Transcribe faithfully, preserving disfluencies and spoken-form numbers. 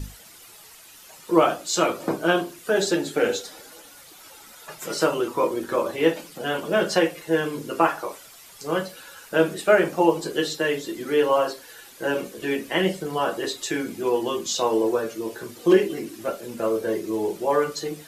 Right, so um, first things first, let's have a look what we've got here. Um, I'm going to take um, the back off. Right, um, it's very important at this stage that you realise um, doing anything like this to your lunch sole or wedge will completely invalidate your warranty